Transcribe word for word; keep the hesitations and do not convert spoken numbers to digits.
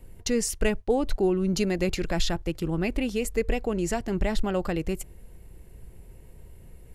Ce spre pod, cu o lungime de circa șapte kilometri, este preconizat în preajma localității